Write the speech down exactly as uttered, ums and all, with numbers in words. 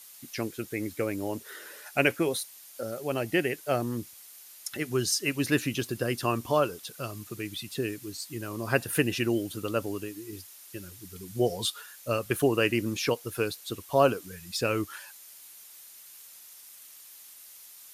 chunks of things going on. And of course, uh, when I did it, um, it was it was literally just a daytime pilot um, for B B C Two. It was, you know, and I had to finish it all to the level that it is, you know, that it was uh, before they'd even shot the first sort of pilot, really. So